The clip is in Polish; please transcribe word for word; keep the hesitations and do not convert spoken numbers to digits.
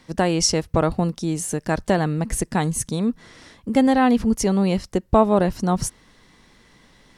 wdaje się w porachunki z kartelem meksykańskim. Generalnie funkcjonuje w typowo refnowskim